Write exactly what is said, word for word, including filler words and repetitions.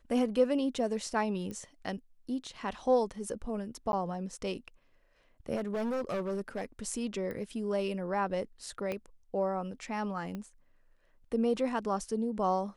They had given each other stymies, and each had holed his opponent's ball by mistake. They had wrangled over the correct procedure if you lay in a rabbit, scrape, or on the tram lines. The Major had lost a new ball,